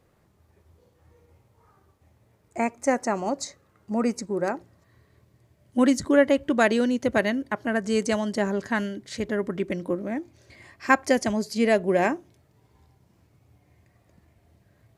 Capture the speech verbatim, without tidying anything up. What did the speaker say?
এক চা চামচ মরিচ গুঁড়া। মরিচ গুঁড়াটা একটু বাড়িয়েও নিতে পারেন, আপনারা যে যেমন ঝাল খান সেটার উপর ডিপেন্ড করবে। হাফ চা চামচ জিরা গুঁড়া,